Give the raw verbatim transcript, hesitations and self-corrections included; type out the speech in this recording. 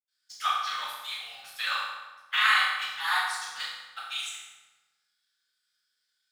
structure of the old film, and it adds to it amazing.